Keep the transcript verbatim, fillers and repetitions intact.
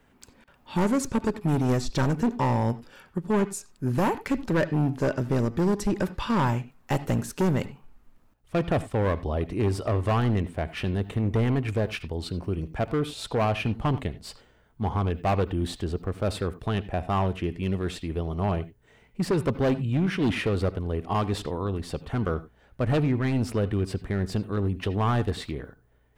Harvest Public Media's Jonathan Ahl reports that could threaten the availability of pie at Thanksgiving. Phytophthora blight is a vine infection that can damage vegetables including peppers, squash, and pumpkins. Mohammed Babadoost is a professor of plant pathology at the University of Illinois. He says the blight usually shows up in late August or early September, but heavy rains led to its appearance in early July this year.